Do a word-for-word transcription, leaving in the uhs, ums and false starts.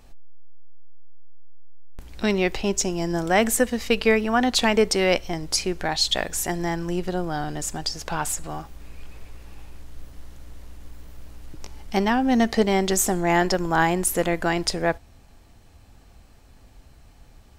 When you're painting in the legs of a figure, you want to try to do it in two brush strokes and then leave it alone as much as possible. And now I'm going to put in just some random lines that are going to represent